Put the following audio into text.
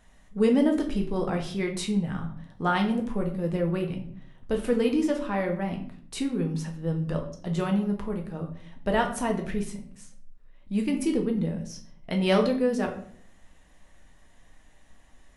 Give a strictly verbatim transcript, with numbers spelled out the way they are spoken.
Women of the people are here too now, lying in the portico there waiting. But for ladies of higher rank, two rooms have been built adjoining the portico, but outside the precincts. You can see the windows, and the elder goes out